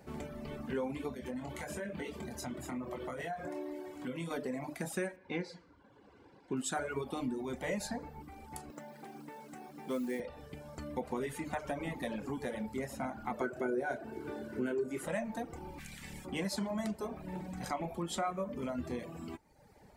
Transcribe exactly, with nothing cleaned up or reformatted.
Lo único que tenemos que hacer, veis que está empezando a parpadear, lo único que tenemos que hacer es pulsar el botón de V P S, donde os podéis fijar también que en el router empieza a parpadear una luz diferente, y en ese momento dejamos pulsado durante